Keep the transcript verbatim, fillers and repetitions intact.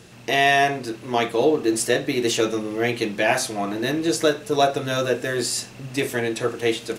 And my goal would instead be to show them the Rankin Bass one, and then just let to let them know that there's different interpretations of